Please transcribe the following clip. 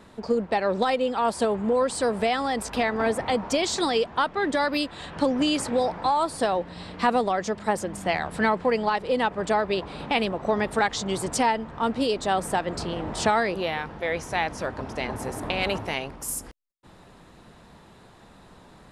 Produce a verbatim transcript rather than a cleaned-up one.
Include better lighting, also more surveillance cameras. Additionally, Upper Darby police will also have a larger presence there. For now, reporting live in Upper Darby, Annie McCormick for Action News at ten on P H L seventeen. Shari. Yeah, very sad circumstances. Annie, thanks.